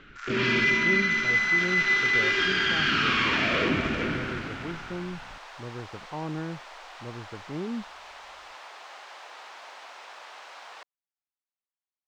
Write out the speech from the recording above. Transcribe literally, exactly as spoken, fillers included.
Begin by seeing that there are three classes of lovers: lovers of wisdom, lovers of honor, lovers of gain.